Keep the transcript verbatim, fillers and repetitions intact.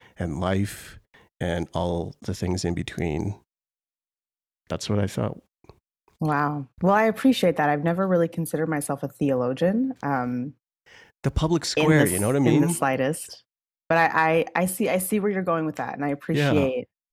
and life and all the things in between. That's what I felt. Wow. Well, I appreciate that. I've never really considered myself a theologian. Um, the public square, the, you know what I mean? In the slightest. But I, I, I see I see where you're going with that, and I appreciate